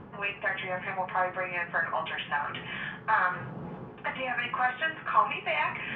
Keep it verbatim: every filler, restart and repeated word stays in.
Wait, Doctor Youngkin will probably bring you in for an ultrasound. Um, if you have any questions, call me back.